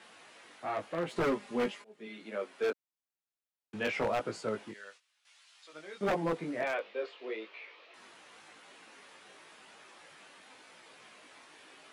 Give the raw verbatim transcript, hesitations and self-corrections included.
Uh, first of which will be, you know, this initial episode here. So the news that I'm looking at this week